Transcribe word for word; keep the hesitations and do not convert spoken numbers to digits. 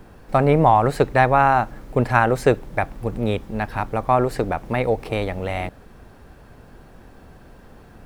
ตอนนี้หมอรู้สึกได้ว่าคุณทารู้สึกแบบหงุดหงิดนะครับแล้วก็รู้สึกแบบไม่โอเคอย่างแรง